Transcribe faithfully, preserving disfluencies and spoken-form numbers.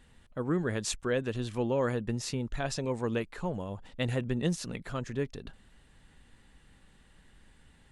A rumor had spread that his volor had been seen passing over Lake Como and had been instantly contradicted.